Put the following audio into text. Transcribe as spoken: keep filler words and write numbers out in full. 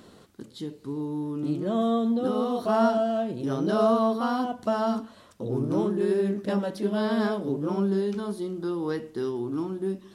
Il en aura, il en aura pas. Roulons-le, le père Mathurin, roulons-le dans une brouette, roulons-le.